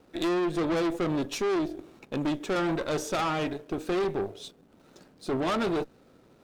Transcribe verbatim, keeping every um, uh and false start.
ears away from the truth and be turned aside to fables. So one of the